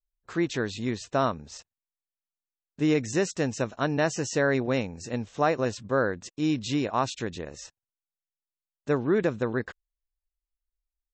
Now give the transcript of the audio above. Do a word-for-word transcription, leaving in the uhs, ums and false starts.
Creatures use thumbs. The existence of unnecessary wings in flightless birds, for example ostriches. The root of the recursive